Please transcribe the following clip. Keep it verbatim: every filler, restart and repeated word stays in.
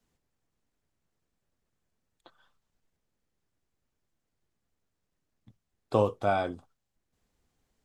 Total.